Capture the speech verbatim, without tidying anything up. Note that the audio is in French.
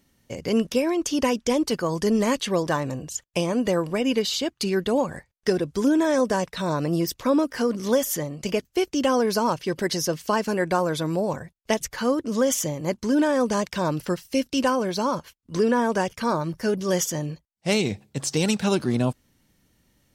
and guaranteed identical to natural diamonds. And they're ready to ship to your door. Go to Blue Nile dot com and use promo code LISTEN to get fifty dollars off your purchase of five hundred dollars or more. That's code LISTEN at Blue Nile dot com for fifty dollars off. Blue Nile dot com, code LISTEN. Hey, it's Danny Pellegrino.